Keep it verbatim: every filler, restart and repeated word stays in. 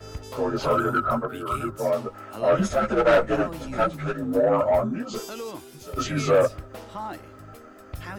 Gorgeous audio company for new fund. Uh, he's thinking about getting concentrating more on music. Hello. He's uh, Hi. How